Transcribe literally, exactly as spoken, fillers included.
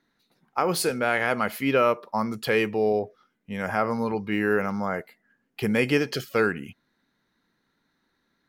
I was sitting back, I had my feet up on the table, you know, having a little beer, and I'm like, can they get it to thirty?